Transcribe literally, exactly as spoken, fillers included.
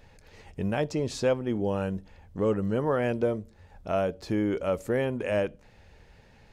In nineteen seventy-one, wrote a memorandum uh, to a friend at